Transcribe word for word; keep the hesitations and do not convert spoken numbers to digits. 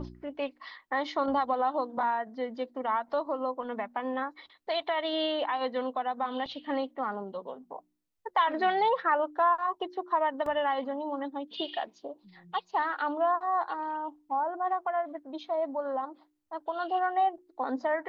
সাংস্কৃতিক আহ, সন্ধ্যা বলা হোক বা যে যে একটু রাতও হলো কোনো ব্যাপার না, তো এটারই আয়োজন করা বা আমরা সেখানে একটু আনন্দ করবো। তো তার হুম জন্যই হালকা কিছু খাবার দাবারের আয়োজনই মনে হয় ঠিক আছে। আচ্ছা, আমরা আহ হল ভাড়া করার বিষয়ে বললাম, তা কোনো ধরনের কনসার্ট